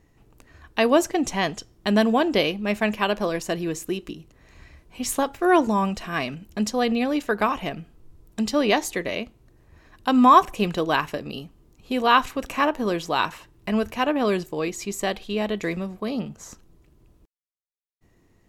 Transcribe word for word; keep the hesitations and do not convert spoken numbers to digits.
I was content, and then one day, my friend Caterpillar said he was sleepy. He slept for a long time, until I nearly forgot him. Until yesterday. A moth came to laugh at me. He laughed with Caterpillar's laugh, and with Caterpillar's voice he said he had a dream of wings.